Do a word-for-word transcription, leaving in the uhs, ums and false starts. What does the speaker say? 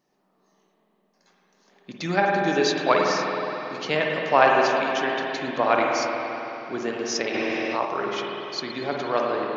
You do have to do this twice. You can't apply this feature to two bodies within the same operation. So you do have to run the